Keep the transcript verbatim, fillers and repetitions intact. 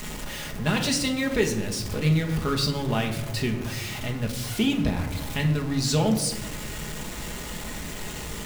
Not just in your business, but in your personal life too. And the feedback and the results